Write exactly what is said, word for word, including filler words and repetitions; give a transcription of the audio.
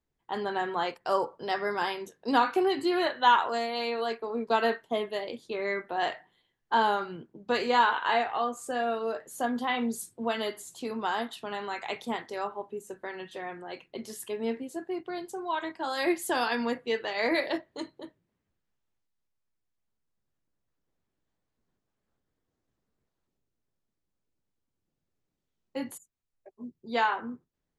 And then I'm like, oh, never mind. Not gonna do it that way. Like we've got to pivot here, but um but yeah, I also sometimes when it's too much, when I'm like I can't do a whole piece of furniture, I'm like just give me a piece of paper and some watercolor. So I'm with you there. It's yeah.